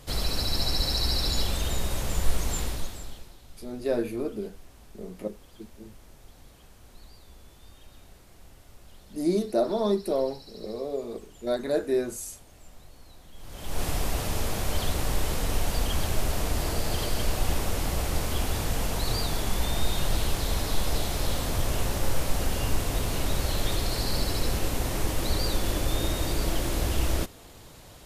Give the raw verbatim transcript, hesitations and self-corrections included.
Precisando de ajuda? Não, pra- Ih, tá bom então. Oh, eu agradeço.